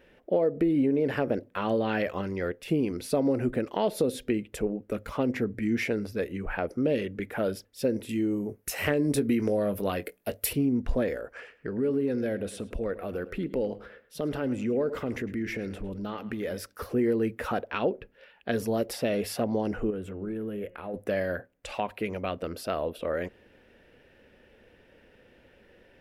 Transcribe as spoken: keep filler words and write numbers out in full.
Or B, you need to have an ally on your team, someone who can also speak to the contributions that you have made, because since you tend to be more of like a team player, you're really in there to support other people, sometimes your contributions will not be as clearly cut out as, let's say, someone who is really out there talking about themselves or